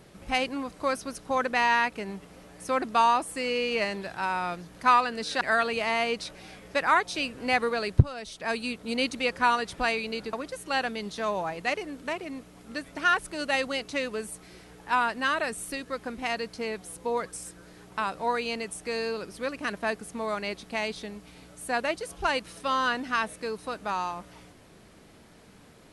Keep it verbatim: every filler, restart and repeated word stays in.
Peyton, of course, was quarterback and sort of bossy and um, calling the shot at an early age. But Archie never really pushed, oh, you, you need to be a college player, you need to. We just let them enjoy. They didn't, they didn't, the high school they went to was uh, not a super competitive sports uh, oriented school. It was really kind of focused more on education. So they just played fun high school football.